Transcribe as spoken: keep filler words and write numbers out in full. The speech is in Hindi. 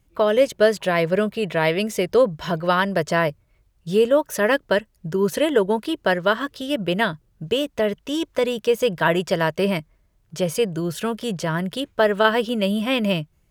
कॉलेज बस ड्राइवरों की ड्राइविंग से तो भगवान बचाए। ये लोग सड़क पर दूसरे लोगों की परवाह किए बिना बेतरतीब तरीके से गाड़ी चलाते हैं, जैसे दूसरों की जान की परवाह ही नहीं है इन्हें।